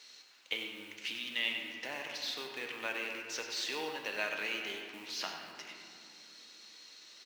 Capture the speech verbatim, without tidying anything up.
E infine il terzo per la realizzazione dell'array dei pulsanti.